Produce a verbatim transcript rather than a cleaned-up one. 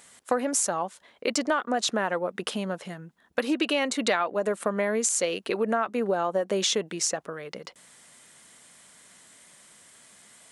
For himself, it did not much matter what became of him, but he began to doubt whether for Mary's sake it would not be well that they should be separated.